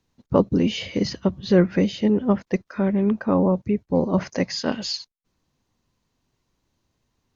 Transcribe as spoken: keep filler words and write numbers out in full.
published his observations of the Karankawa people of Texas.